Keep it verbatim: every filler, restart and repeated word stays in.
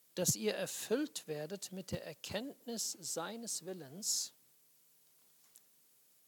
dass ihr erfüllt werdet mit der Erkenntnis seines Willens